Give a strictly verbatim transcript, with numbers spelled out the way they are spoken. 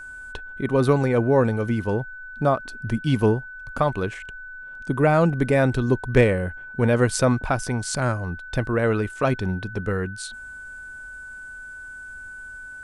It was only a warning of evil, not the evil accomplished. The ground began to look bare whenever some passing sound temporarily frightened the birds.